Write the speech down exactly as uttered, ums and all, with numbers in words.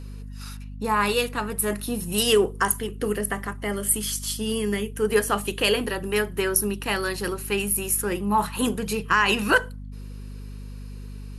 E aí ele tava dizendo que viu as pinturas da Capela Sistina e tudo. E eu só fiquei lembrando, meu Deus, o Michelangelo fez isso aí, morrendo de raiva.